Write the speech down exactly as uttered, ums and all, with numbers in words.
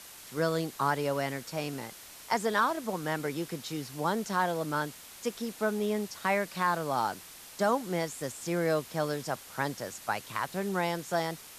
thrilling audio entertainment. As an Audible member, you can choose one title a month to keep from the entire catalog. Don't miss The Serial Killer's Apprentice by Katherine Ramsland